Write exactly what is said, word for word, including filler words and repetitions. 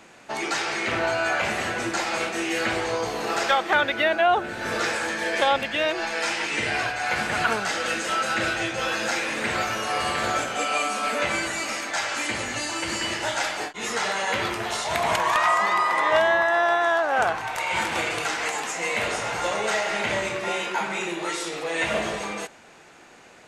Y'all count again now? Count again?